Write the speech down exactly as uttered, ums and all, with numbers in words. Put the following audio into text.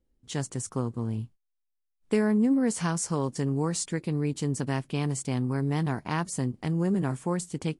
Justice globally. There are numerous households in war-stricken regions of Afghanistan where men are absent and women are forced to take